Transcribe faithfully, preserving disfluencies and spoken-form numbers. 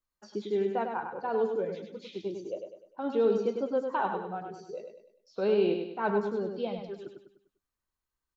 其实在法国大多数人是不吃这些，他们只有一些特色菜会用到这些，所以大多数的店就是